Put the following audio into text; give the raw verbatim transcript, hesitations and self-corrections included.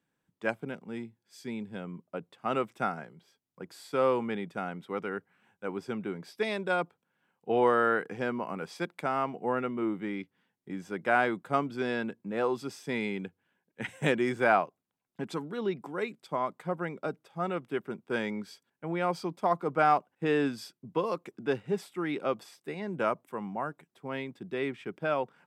Definitely seen him a ton of times, like so many times, whether that was him doing stand-up or him on a sitcom or in a movie. He's a guy who comes in, nails a scene, and he's out. It's a really great talk covering a ton of different things. And we also talk about his book, The History of Stand-Up, from Mark Twain to Dave Chappelle.